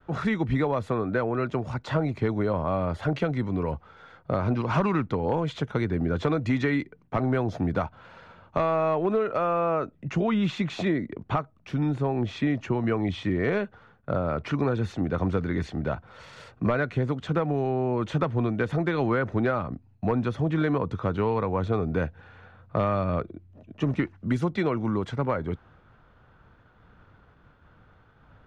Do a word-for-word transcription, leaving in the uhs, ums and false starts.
흐리고 비가 왔었는데 오늘 좀 화창히 개고요. 아, 상쾌한 기분으로 아, 한 주, 하루를 또 시작하게 됩니다. 저는 디제이 박명수입니다. 아, 오늘 아, 조이식 씨, 박준성 씨, 조명희 씨 아, 출근하셨습니다. 감사드리겠습니다. 만약 계속 쳐다보, 쳐다보는데 상대가 왜 보냐, 먼저 성질내면 어떡하죠? 라고 하셨는데 아, 좀 이렇게 미소 띈 얼굴로 쳐다봐야죠.